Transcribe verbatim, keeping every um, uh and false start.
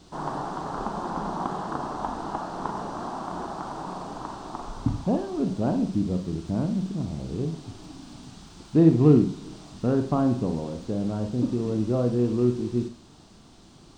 Well, we're trying to keep up with the time. You know how it is. Dave Luce, very fine soloist, and I think you'll enjoy Dave Luce as he